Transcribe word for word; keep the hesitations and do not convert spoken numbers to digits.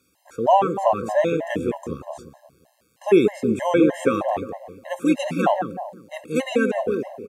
so long as it's safe. Please enjoy your shopping, and if we can help in any other way,